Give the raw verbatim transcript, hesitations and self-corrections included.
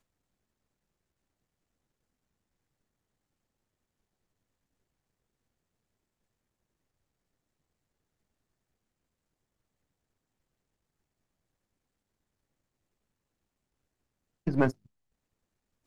Hizmet.